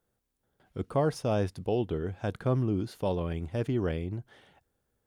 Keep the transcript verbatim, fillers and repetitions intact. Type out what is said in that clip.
A car-sized boulder had come loose following heavy rain